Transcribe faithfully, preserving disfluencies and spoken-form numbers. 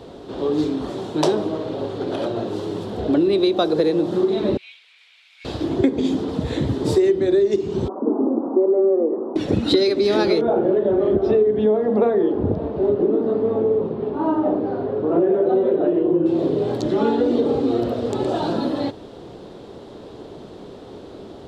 ਮੈਂ ਕਿਹਾ ਮੰਨਣੀ ਪਈ ਪੱਗ ਫਿਰ ਇਹਨੂੰ। ਸੇਬ ਮੇਰੇ ਹੀ ਸ਼ੇਕ ਪੀਵਾਂਗੇ ਸ਼ੇਕ ਪੀਵਾਂਗੇ ਬਣਾ ਕੇ।